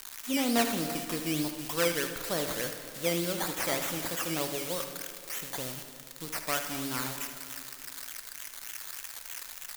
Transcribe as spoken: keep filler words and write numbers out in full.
You know, nothing could give me greater pleasure than your success in such a noble work, said Joe, with sparkling eyes.